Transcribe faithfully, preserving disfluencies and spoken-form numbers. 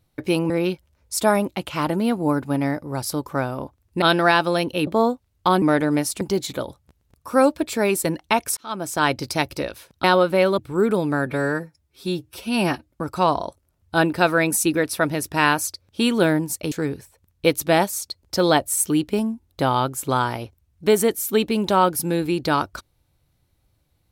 starring Academy Award winner Russell Crowe. Unraveling a Bull on Murder Mystery Digital. Crowe portrays an ex-homicide detective, now available brutal murderer he can't recall. Uncovering secrets from his past, he learns a truth. It's best to let sleeping dogs lie. Visit sleeping dogs movie dot com.